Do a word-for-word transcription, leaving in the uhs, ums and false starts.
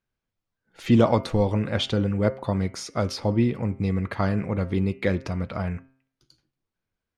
Viele Autoren erstellen Webcomics als Hobby und nehmen kein oder wenig Geld damit ein.